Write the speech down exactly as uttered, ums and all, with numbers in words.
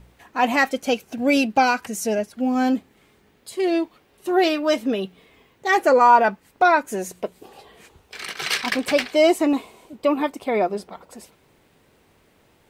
I'd have to take three boxes, so that's one, two, three with me. That's a lot of boxes, but I can take this and don't have to carry all those boxes.